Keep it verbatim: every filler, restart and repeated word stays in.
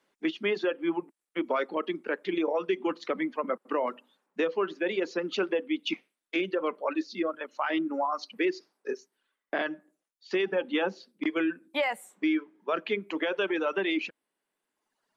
which means that we would be boycotting practically all the goods coming from abroad. Therefore, it's very essential that we change our policy on a fine, nuanced basis and say that, yes, we will yes. be working together with other Asian